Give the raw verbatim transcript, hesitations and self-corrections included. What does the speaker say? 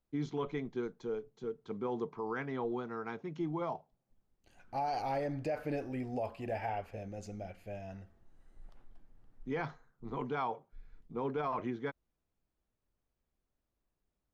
he's looking to to to to build a perennial winner, and I think he will. I, I am definitely lucky to have him as a Met fan. Yeah, no doubt. No doubt. He's got